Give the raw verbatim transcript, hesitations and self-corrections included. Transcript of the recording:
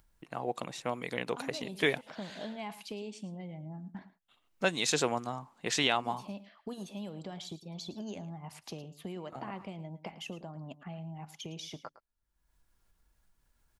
然后我可能希望每个人都哦，开心。那你就对呀，是很 N F J 型的人啊。那你是什么呢？也是一样吗？我以前我以前有一段时间是 E N F J，所以我大啊，概能感受到你 I N F J 时刻。